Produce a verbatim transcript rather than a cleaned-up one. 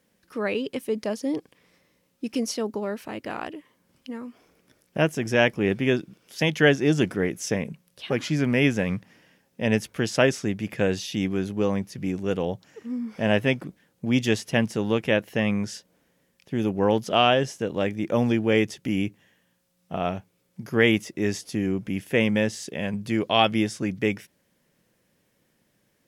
great. If it doesn't, you can still glorify God, you know? That's exactly it, because Saint Therese is a great saint. Yeah. Like, she's amazing, and it's precisely because she was willing to be little. Mm. And I think we just tend to look at things through the world's eyes, that, like, the only way to be uh, great is to be famous and do obviously big things.